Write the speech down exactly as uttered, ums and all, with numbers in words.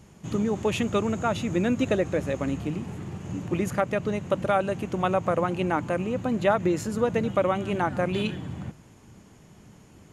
तुम्ही उपोषण करू नका अशी विनंती कलेक्टर साहेबांनी केली. पोलीस खात्यातून एक पत्र आलं की तुम्हाला परवानगी नाकारली आहे, पण ज्या बेसिसवर त्यांनी परवानगी नाकारली